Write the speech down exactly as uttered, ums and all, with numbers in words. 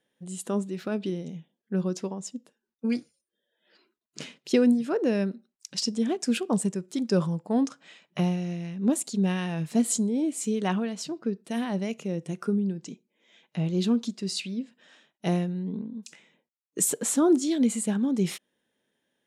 Distance des fois, puis le retour ensuite. Oui. Puis au niveau de, je te dirais toujours dans cette optique de rencontre, euh, moi ce qui m'a fascinée, c'est la relation que tu as avec euh, ta communauté, euh, les gens qui te suivent, euh, s- sans dire nécessairement des